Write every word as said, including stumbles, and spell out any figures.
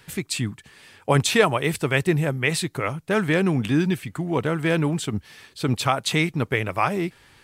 effektivt orientere mig efter, hvad den her masse gør. Der vil være nogle ledende figurer, der vil være nogen, som, som tager tæten og baner vej, ikke?